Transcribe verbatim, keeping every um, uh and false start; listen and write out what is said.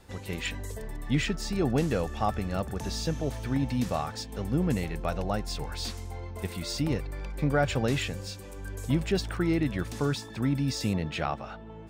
application. You should see a window popping up with a simple three D box illuminated by the light source. If you see it, congratulations! You've just created your first three D scene in Java.